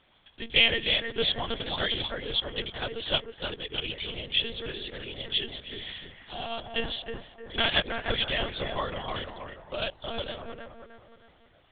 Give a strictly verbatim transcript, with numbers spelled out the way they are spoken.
The advantage in this one, if it's start, you start this one, maybe cut this up to maybe eighteen inches or sixteen inches. Uh, is not having to push down so hard on it, but uh,